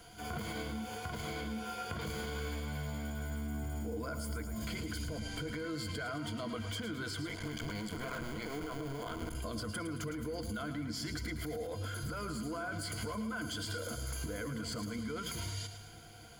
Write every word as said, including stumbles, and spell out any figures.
Well, that's the Kinks Pop Pickers down to number two this week, which means we got a new number one. On September the twenty-fourth, nineteen sixty-four, those lads from Manchester, they're into something good.